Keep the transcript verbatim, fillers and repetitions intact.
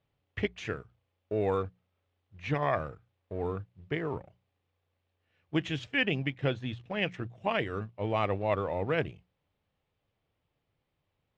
picture or jar or barrel, which is fitting because these plants require a lot of water already.